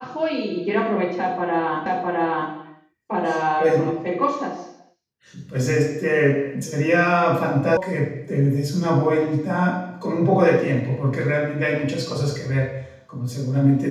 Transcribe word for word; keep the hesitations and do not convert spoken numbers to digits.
y quiero aprovechar para, para, para pues, conocer cosas. Pues este, sería fantástico que te des una vuelta con un poco de tiempo, porque realmente hay muchas cosas que ver, como seguramente